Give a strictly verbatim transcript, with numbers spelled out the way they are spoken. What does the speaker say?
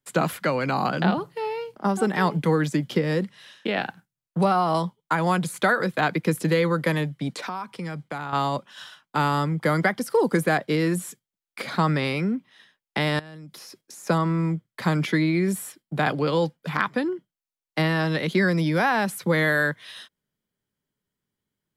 stuff going on. Okay. I was okay. an outdoorsy kid. Yeah. Well, I wanted to start with that because today we're going to be talking about um, going back to school because that is coming. And some countries that will happen. And here in the U S where